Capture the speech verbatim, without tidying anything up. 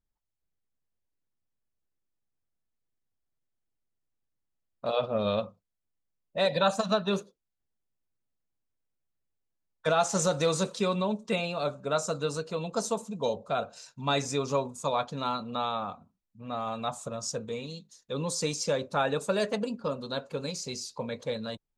Aham. É, graças a Deus. Graças a Deus aqui eu não tenho, ah, graças a Deus aqui eu nunca sofri golpe, cara. Mas eu já ouvi falar que na, na, na, na França é bem. Eu não sei se a Itália. Eu falei até brincando, né? Porque eu nem sei se, como é que é na Itália.